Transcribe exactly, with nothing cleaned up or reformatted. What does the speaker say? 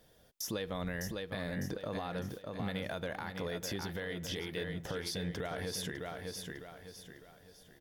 slave owner, slave owner and slave a lot of a lot many of, other accolades. Many other he was a very accolades. jaded very person jaded throughout person history. Throughout history.